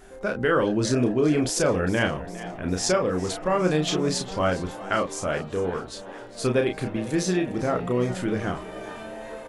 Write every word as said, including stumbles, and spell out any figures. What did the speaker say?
That barrel was in the Williams cellar now, and the cellar was providentially supplied with outside doors, so that it could be visited without going through the house.